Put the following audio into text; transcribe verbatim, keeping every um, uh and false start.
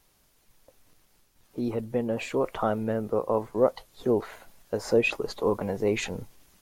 He had been a short time member of Rot Hilf, a socialist organization.